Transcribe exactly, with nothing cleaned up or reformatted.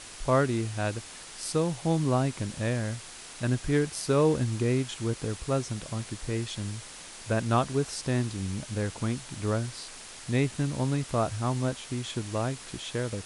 party had so homelike an air, and appeared so engaged with their pleasant occupation, that notwithstanding their quaint dress, Nathan only thought how much he should like to share their